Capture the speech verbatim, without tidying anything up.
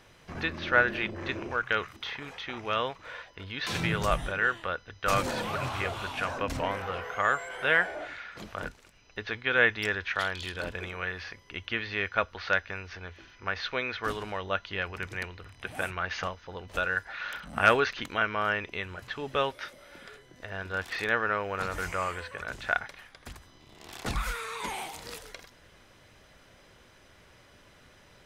strategy didn't work out too, too well. It used to be a lot better, but the dogs wouldn't be able to jump up on the car there. But it's a good idea to try and do that anyways. It, it gives you a couple seconds, and if my swings were a little more lucky, I would have been able to defend myself a little better. I always keep my mine in my tool belt, and because uh, you never know when another dog is going to attack.